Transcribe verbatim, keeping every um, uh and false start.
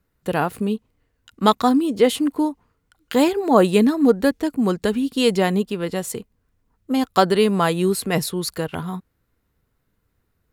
طراف میں مقامی جشن کو غیر معینہ مدت تک ملتوی کیے جانے کی وجہ سے میں قدرے مایوس محسوس کر رہا ہوں۔